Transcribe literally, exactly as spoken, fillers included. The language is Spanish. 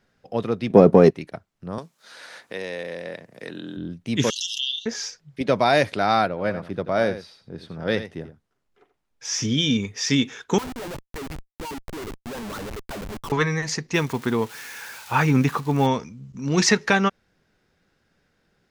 otro tipo de poética, ¿no? Eh, el tipo... Fito Páez, claro, bueno, bueno Fito Páez es una bestia. bestia. Sí, sí. ¿Cómo joven en ese tiempo? Pero hay un disco como muy cercano